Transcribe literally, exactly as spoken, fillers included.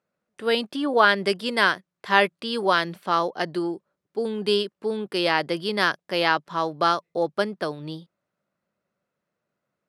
Twenty ꯋꯥꯟꯗꯒꯤꯅ thirty one ꯐꯥꯎ ꯑꯗꯨ ꯄꯨꯡꯗꯤ ꯄꯨꯡ ꯀꯌꯥꯗꯒꯤꯅ ꯀꯌꯥ ꯐꯥꯎꯕ ꯑꯣꯄꯟ ꯇꯧꯅꯤ?